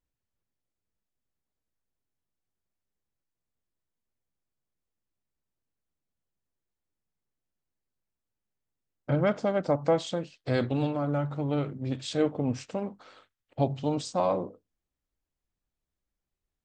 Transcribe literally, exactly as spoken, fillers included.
Evet, evet, hatta şey e, bununla alakalı bir şey okumuştum. Toplumsal